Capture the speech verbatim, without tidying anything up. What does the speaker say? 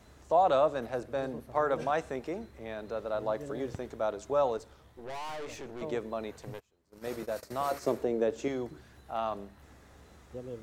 thought of and has been part of my thinking, and uh, that I'd like for you to think about as well, is why should we give money to missions? And maybe that's not something that you um,